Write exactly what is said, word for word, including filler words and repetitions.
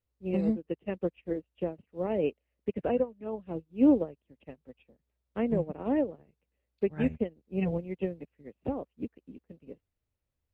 you know, mm-hmm. that the temperature is just right, because I don't know how you like your temperature. I know mm-hmm. what I like, but right. you can, you know, when you're doing it for yourself, you can, you can be a